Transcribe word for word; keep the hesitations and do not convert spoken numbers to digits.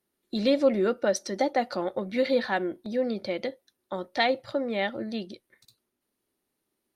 Il évolue au poste d'attaquant au Buriram United en Thai Premier League.